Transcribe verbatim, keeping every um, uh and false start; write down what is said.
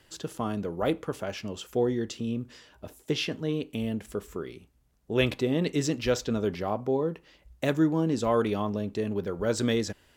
to find the right professionals for your team efficiently and for free. LinkedIn isn't just another job board. Everyone is already on LinkedIn with their resumes